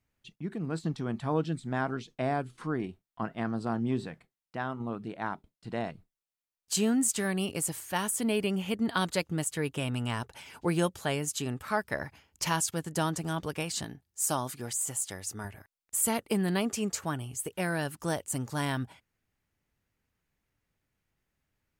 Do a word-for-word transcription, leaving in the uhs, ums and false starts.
You can listen to Intelligence Matters ad-free on Amazon Music. Download the app today. June's Journey is a fascinating hidden object mystery gaming app where you'll play as June Parker, tasked with a daunting obligation: solve your sister's murder. Set in the nineteen twenties, the era of glitz and glam,